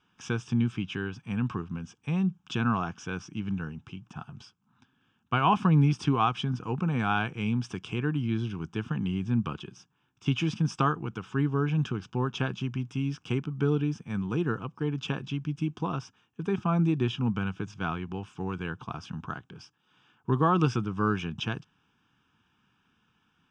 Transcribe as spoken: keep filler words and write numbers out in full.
access to new features and improvements, and general access even during peak times. By offering these two options, OpenAI aims to cater to users with different needs and budgets. Teachers can start with the free version to explore ChatGPT's capabilities and later upgrade to ChatGPT Plus if they find the additional benefits valuable for their classroom practice. Regardless of the version, Chat